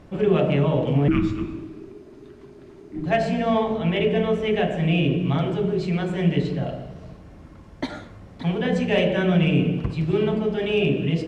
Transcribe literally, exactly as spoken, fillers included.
来るわけを思いました。昔のアメリカの生活に満足しませんでした。友達がいたのに自分のことに嬉し